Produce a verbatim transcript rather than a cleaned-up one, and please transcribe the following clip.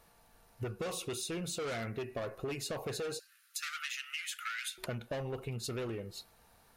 The bus was soon surrounded by police officers, television news crews, and onlooking civilians.